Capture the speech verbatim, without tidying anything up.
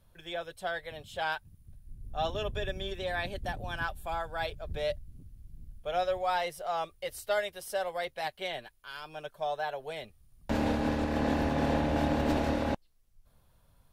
to the other target and shot. A little bit of me there. I hit that one out far right a bit. But otherwise, um, it's starting to settle right back in. I'm going to call that a win.